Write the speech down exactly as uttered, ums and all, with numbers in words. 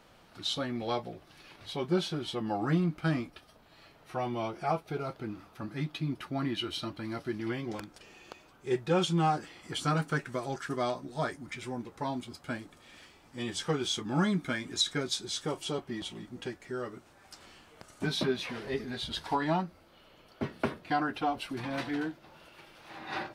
the same level. So this is a marine paint from an outfit up in from eighteen twenties or something up in New England. It does not, it's not affected by ultraviolet light, which is one of the problems with paint. And it's because it's a marine paint, it scuffs, it scuffs up easily. You can take care of it. This is your, this is Corian countertops we have here.